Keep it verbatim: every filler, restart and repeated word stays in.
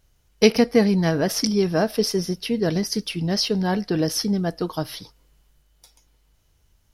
Ekaterina Vassilieva fait ses études à l'Institut national de la cinématographie.